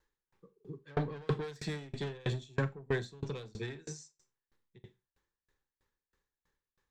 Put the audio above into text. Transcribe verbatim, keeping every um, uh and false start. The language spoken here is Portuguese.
é uma coisa que, que a gente já conversou outras vezes.